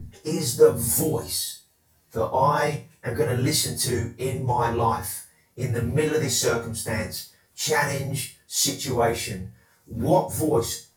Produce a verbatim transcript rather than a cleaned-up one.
is the voice that I am going to listen to in my life, in the middle of this circumstance, challenge, situation? What voice